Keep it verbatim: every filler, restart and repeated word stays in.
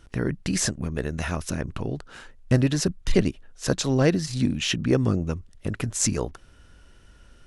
There are decent women in the house, I am told, and it is a pity such a light as you should be among them and concealed."